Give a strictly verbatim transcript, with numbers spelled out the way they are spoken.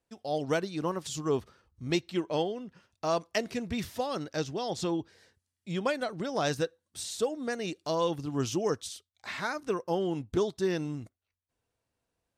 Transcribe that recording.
already. You don't have to sort of make your own, um, and can be fun as well. So you might not realize that so many of the resorts have their own built-in